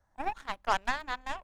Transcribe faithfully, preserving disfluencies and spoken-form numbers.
โอ้หายก่อนหน้านั้นแล้ว